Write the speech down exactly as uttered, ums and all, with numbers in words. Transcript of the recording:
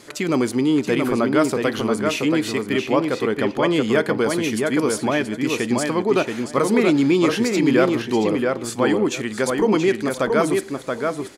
активном изменении тарифа на газ, а также на возмещении всех переплат, которые компания якобы осуществила с мая две тысячи одиннадцатого года в размере не менее шести миллиардов долларов. В свою очередь, «Газпром» имеет к «Нафтогазу»